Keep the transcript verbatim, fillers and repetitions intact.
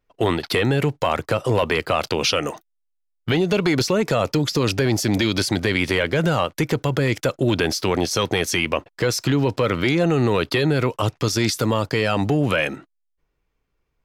un ķemeru parka labiekārtošanu. Viņa darbības laikā tūkstoš deviņsimt divdesmit devītajā gadā tika pabeigta ūdenstorņa celtniecība, kas kļuva par vienu no ķemeru atpazīstamākajām būvēm.